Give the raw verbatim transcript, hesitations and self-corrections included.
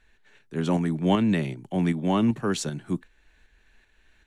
There's only one name, only one person who